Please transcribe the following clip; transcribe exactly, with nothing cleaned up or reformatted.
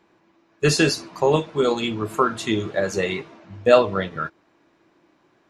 This is colloquially referred to as a "bell ringer".